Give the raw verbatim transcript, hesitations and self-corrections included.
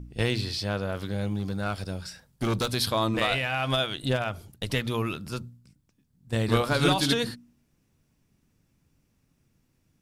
Jezus, ja, daar heb ik helemaal niet bij nagedacht. Ik bedoel, dat is gewoon... Nee, waar... ja, maar ja, ik denk door dat... Nee, dat is lastig. Natuurlijk...